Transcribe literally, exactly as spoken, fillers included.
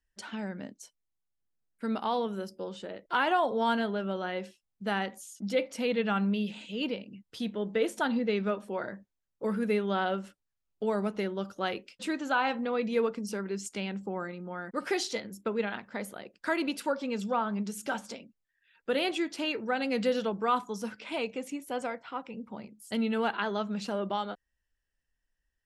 retirement from all of this bullshit. I don't want to live a life that's dictated on me hating people based on who they vote for or who they love or what they look like. The truth is, I have no idea what conservatives stand for anymore. We're Christians, but we don't act Christ-like. Cardi B twerking is wrong and disgusting. But Andrew Tate running a digital brothel is okay because he says our talking points. And you know what? I love Michelle Obama.